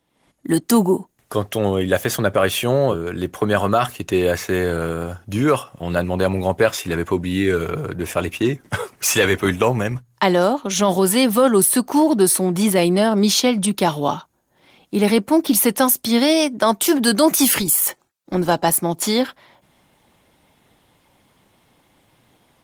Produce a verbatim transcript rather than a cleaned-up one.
Le Togo. Quand on, il a fait son apparition, euh, les premières remarques étaient assez euh, dures. On a demandé à mon grand-père s'il n'avait pas oublié euh, de faire les pieds, s'il n'avait pas eu le temps même. Alors, Jean Rosé vole au secours de son designer Michel Ducarrois. Il répond qu'il s'est inspiré d'un tube de dentifrice. On ne va pas se mentir,